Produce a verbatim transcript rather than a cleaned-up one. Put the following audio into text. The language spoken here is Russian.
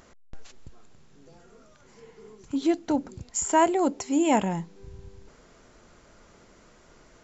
ютуб салют вера